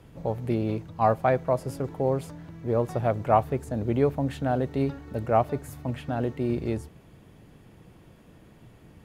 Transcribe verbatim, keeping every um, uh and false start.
of the R five processor cores. We also have graphics and video functionality. The graphics functionality is